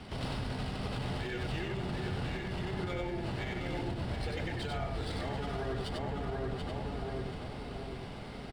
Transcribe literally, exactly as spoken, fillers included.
If you, if you go and you take a job that's on the road, on the road, on the road,